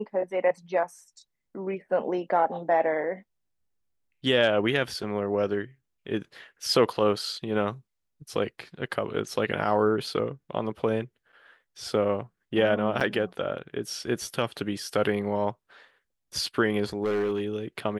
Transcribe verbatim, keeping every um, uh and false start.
because it has just recently gotten better. Yeah, we have similar weather. It, it's so close, you know. It's like a couple, it's like an hour or so on the plane. So yeah, no, I get that. It's it's tough to be studying while spring is literally like coming.